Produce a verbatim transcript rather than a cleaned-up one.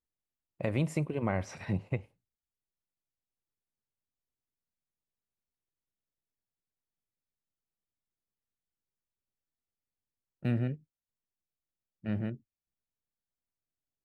É vinte e cinco de março. Uhum, uhum.